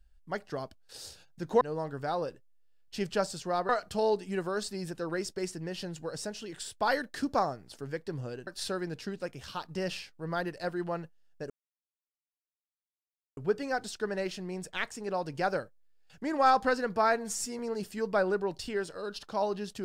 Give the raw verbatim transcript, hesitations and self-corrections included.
Mic drop. The court no longer valid. Chief Justice Robert told universities that their race-based admissions were essentially expired coupons for victimhood. Serving the truth like a hot dish reminded everyone that whipping out discrimination means axing it all together. Meanwhile, President Biden, seemingly fueled by liberal tears, urged colleges to